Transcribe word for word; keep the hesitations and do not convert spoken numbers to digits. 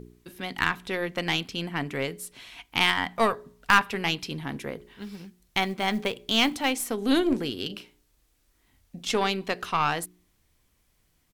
movement after the nineteen hundreds, and or after nineteen hundred. Mm-hmm. And then the Anti-Saloon League joined the cause.